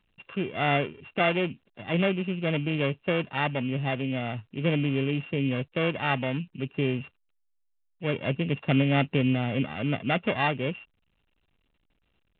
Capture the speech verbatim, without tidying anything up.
uh, started. I know this is going to be your third album. You're having a. You're going to be releasing your third album, which is. What I think it's coming up in uh, in uh, not till August.